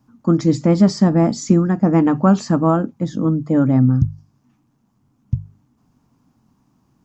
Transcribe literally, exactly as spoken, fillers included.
Consisteix a saber si una cadena qualsevol és un teorema.